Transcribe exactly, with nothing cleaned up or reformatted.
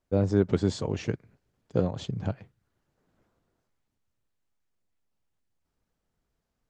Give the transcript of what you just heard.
但是不是首选这种心态。